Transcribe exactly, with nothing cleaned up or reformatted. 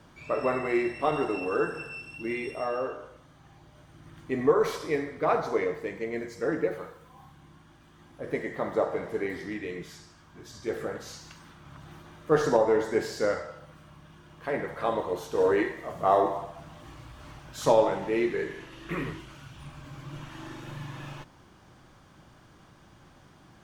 But when we ponder the Word, we are immersed in God's way of thinking, and it's very different. I think it comes up in today's readings, this difference. First of all, there's this uh, kind of comical story about Saul and David.